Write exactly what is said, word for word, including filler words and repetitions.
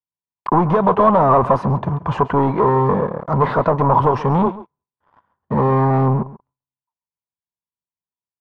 הוא הגיע באותו עונה, רלף אסימוטל, פשוט הוא, אה, אני חתמתי מחזור שני, אה,